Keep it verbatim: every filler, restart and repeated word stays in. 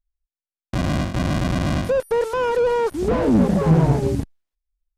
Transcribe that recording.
Super Mario!